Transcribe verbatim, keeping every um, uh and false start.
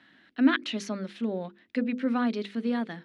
A mattress on the floor could be provided for the other.